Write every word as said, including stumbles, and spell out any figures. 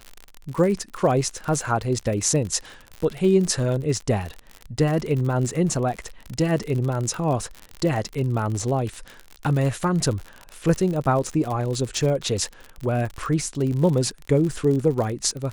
Great Christ has had his day since, but he in turn is dead. Dead in man's intellect, dead in man's heart, dead in man's life. A mere phantom, flitting about the aisles of churches, where priestly mummers go through the rites of a